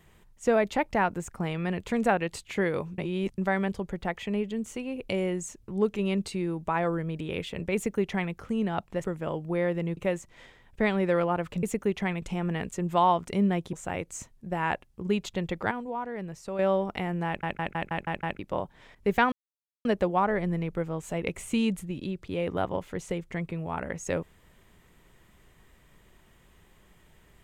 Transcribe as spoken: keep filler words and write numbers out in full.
So I checked out this claim, and it turns out it's true. The Environmental Protection Agency is looking into bioremediation, basically trying to clean up the Naperville where the new, because apparently there were a lot of basically trying contaminants involved in Nike sites that leached into groundwater in the soil, and that at, at, at, at, at people. They found that the water in the Naperville site exceeds the E P A level for safe drinking water. So